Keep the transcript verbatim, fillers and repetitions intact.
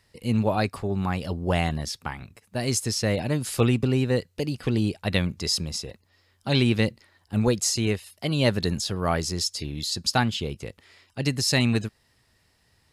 in what I call my awareness bank. That is to say, I don't fully believe it, but equally I don't dismiss it. I leave it and wait to see if any evidence arises to substantiate it. I did the same with